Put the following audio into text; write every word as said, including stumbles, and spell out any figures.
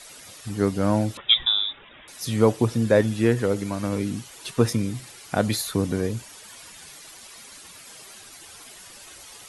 Jogão. Se tiver oportunidade um dia, jogue, mano. E, tipo assim, absurdo, velho.